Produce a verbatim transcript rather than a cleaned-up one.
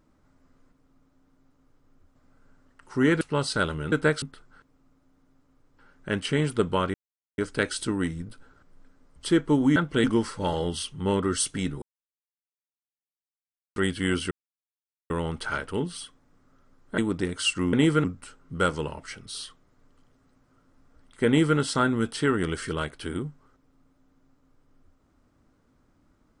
Create a plus element, the text, and change the body of text to read Chippewa and Plego Falls Motor Speedway. Free to use your own titles and with the extrude and even bevel options. You can even assign material if you like to.